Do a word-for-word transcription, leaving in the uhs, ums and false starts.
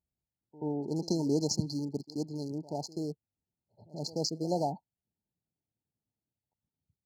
Eu não tenho medo, assim, de brinquedo nenhum, que eu acho que, eu acho que vai ser bem legal.